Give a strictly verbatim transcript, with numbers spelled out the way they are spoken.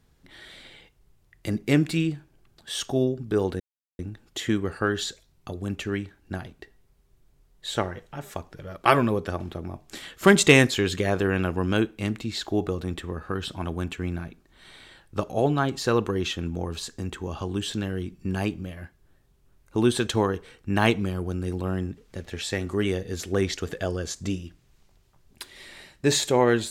An empty school building to rehearse a wintry night. Sorry, I fucked that up. I don't know what the hell I'm talking about. French dancers gather in a remote, empty school building to rehearse on a wintry night. The all-night celebration morphs into a hallucinatory nightmare. Hallucinatory nightmare when they learn that their sangria is laced with L S D. This stars